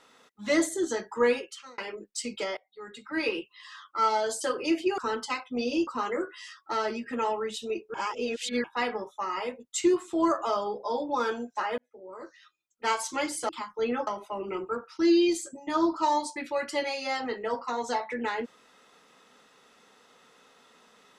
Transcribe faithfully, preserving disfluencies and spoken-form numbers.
this is a great time to get your degree. Uh, so if you contact me, Connor, uh, you can all reach me at five oh five, two four zero, zero one five four. That's my cell, Kathleen O'Bell phone number. Please, no calls before ten A M and no calls after nine.